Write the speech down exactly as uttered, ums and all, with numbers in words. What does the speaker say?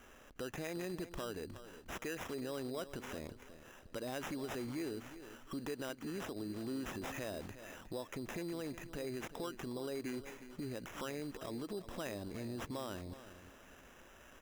D'Artagnan departed, scarcely knowing what to think, but as he was a youth who did not easily lose his head, while continuing to pay his court to Milady, he had framed a little plan in his mind.